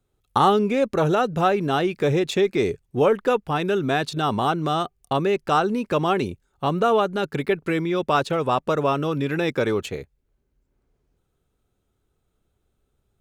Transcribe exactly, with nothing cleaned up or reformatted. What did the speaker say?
આ અંગે પ્રહલાદભાઈ નાઈ કહે છે કે, વર્લ્ડ કપ ફાઇનલ મેચના માનમાં, અમે કાલની કમાણી, અમદાવાદના ક્રિકેટ પ્રેમીઓ પાછળ વાપરવાનો નિર્ણય કર્યો છે.